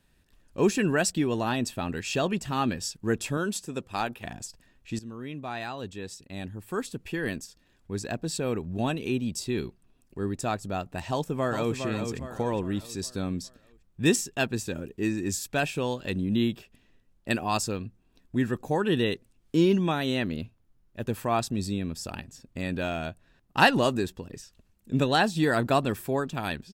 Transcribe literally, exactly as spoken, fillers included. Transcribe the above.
Ocean Rescue Alliance founder Shelby Thomas returns to the podcast. She's a marine biologist, and her first appearance was episode one eighty-two, where we talked about the health of our health oceans of our, and our, coral our, reef our, systems. Our, this episode is, is special and unique and awesome. We recorded it in Miami at the Frost Museum of Science, and uh, I love this place. In the last year, I've gone there four times,